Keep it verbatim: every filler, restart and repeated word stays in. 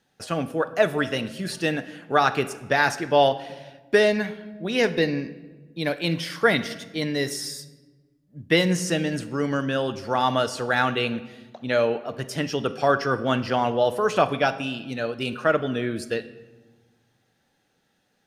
home for everything Houston Rockets basketball. Ben, we have been, you know, entrenched in this Ben Simmons rumor mill drama surrounding, you know, a potential departure of one John Wall. First off, we got the, you know, the incredible news that